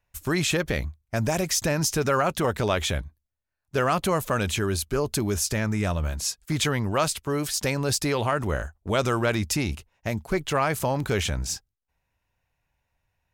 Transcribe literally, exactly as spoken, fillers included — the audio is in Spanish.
free shipping, and that extends to their outdoor collection. Their outdoor furniture is built to withstand the elements, featuring rust-proof stainless steel hardware, weather-ready teak, and quick-dry foam cushions.